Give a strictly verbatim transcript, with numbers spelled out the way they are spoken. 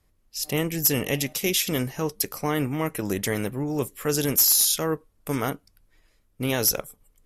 Standards in education and health declined markedly during the rule of President Saparmurat Niyazov.